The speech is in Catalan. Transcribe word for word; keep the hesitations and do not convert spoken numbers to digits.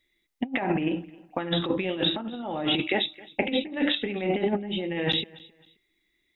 En canvi, quan es copien les fonts analògiques, aquestes experimenten una generació.